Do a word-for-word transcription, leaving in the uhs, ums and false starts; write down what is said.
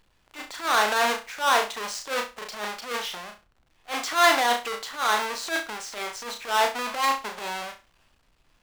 Through time I have tried to escape the temptation, and time after time the circumstances drive me back again.